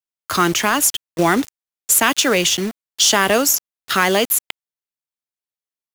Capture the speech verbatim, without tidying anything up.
contrast, warmth, saturation, shadows, highlights,